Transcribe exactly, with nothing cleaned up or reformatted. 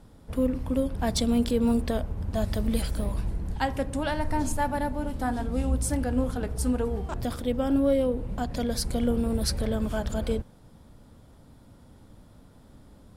ټول کړو اچمن کې مونږ ته دا تبلیغ کوو. الته ټول الکان ستا برابر و تانه لوی و څنګه نور خلک څومره وو؟ تقریبا و یو اتلس کلن نولس کلن غټ غټ